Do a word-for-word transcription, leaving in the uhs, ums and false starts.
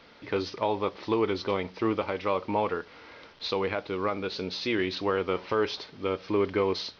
because all the fluid is going through the hydraulic motor. So we had to run this in series, where the first the fluid goes